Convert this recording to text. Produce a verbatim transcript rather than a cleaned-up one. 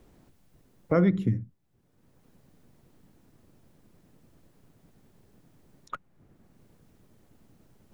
Tabii ki.